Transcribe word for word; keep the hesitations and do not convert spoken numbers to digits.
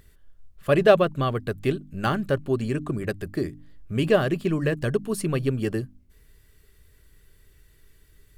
ஃபரிதாபாத் மாவட்டத்தில் நான் தற்போது இருக்கும் இடத்துக்கு மிக அருகிலுள்ள தடுப்பூசி மையம் எது?